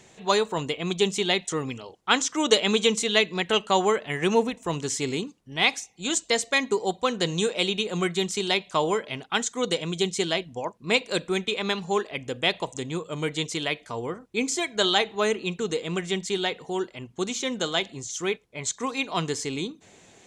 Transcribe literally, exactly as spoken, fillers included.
wire from the emergency light terminal. Unscrew the emergency light metal cover and remove it from the ceiling. Next, use test pen to open the new L E D emergency light cover and unscrew the emergency light board. Make a twenty millimeter hole at the back of the new emergency light cover. Insert the light wire into the emergency light hole and position the light in straight and screw it on the ceiling.